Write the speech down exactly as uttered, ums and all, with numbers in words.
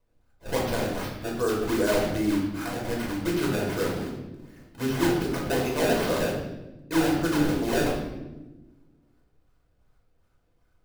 Member to L B, and which of them present? This group is appointing also. It will produce a letter.